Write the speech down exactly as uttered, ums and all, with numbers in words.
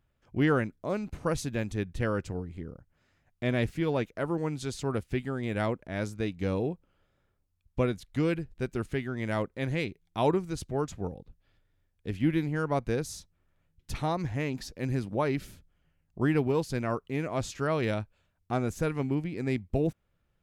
We are in unprecedented territory here. And I feel like everyone's just sort of figuring it out as they go. But it's good that they're figuring it out. And hey, out of the sports world, if you didn't hear about this, Tom Hanks and his wife, Rita Wilson, are in Australia on the set of a movie, and they both